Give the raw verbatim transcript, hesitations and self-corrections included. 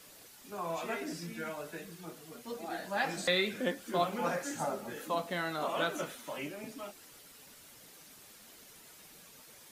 No, I'm not gonna do Gerald like that. He's not doing it. Look at the glasses. Hey, fuck, fuck Aaron up. That's a fight. He's not.